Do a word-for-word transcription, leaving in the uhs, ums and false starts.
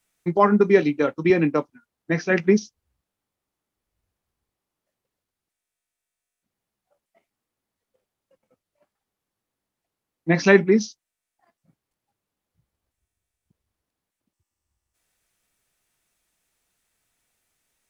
important to be a leader, to be an entrepreneur. Next slide, please. Next slide, please.